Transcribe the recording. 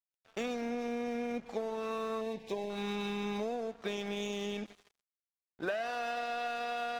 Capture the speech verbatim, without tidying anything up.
إن كنتم موقنين. لا